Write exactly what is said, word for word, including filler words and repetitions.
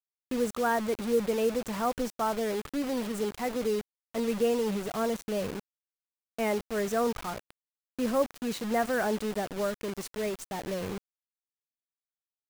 He was glad that he had been able to help his father in proving his integrity and regaining his honest name. And, for his own part, he hoped he should never undo that work and disgrace that name.